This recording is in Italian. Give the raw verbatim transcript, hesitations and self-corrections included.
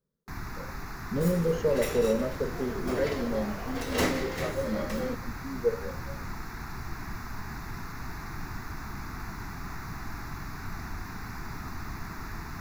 Non indossò la corona perché i re di Monti erano stati più del re.